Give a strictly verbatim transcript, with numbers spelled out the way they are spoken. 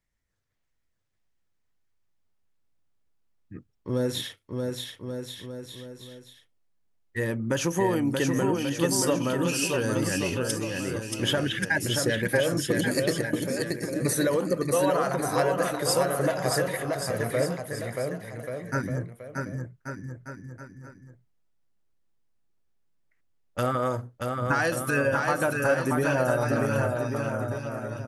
ماشي ماشي ماشي ماشي ماشي. يعني بشوفه يعني يمكن بشوفه ملوش يمكن قصة، ملوش ملوش قصة آه، ملوش يعني يعني مش مش مش مش حاسس مش يعني فاهم. حاسس يعني فاهم. بس لو انت بس بتدور لو انت على على بتدور على ضحك صرف، لا لا هتضحك صرف، لا يعني فاهم هتضحك يعني فاهم يعني فاهم يعني فاهم. اه اه اه انت عايز ت- اه انت عايز حاجة ت- تهدي حاجة تهدي بيها بيها